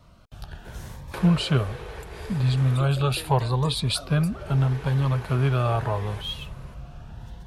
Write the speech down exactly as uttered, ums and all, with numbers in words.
Funció: disminueix l'esforç de l'assistent en empènyer la cadira de rodes.